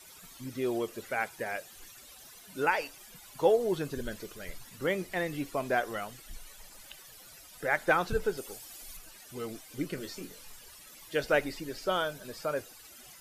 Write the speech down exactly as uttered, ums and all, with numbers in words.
you deal with the fact that light goes into the mental plane, brings energy from that realm back down to the physical, where we can receive it. Just like you see the sun, and the sun is